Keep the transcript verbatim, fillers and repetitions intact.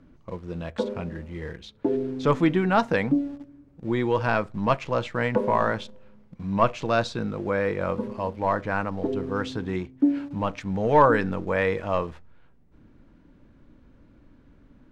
over the next hundred years. So if we do nothing, we will have much less rainforest, much less in the way of, of large animal diversity, much more in the way of